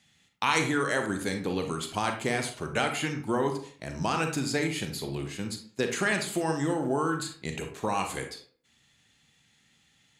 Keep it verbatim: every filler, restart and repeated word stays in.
I Hear Everything delivers podcast production, growth, and monetization solutions that transform your words into profit.